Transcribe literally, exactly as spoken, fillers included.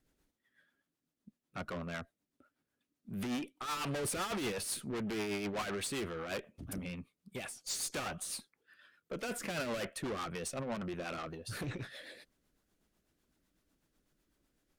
Not going there. The uh, most obvious would be wide receiver, right? I mean, yes, studs. But that's kind of like too obvious. I don't want to be that obvious.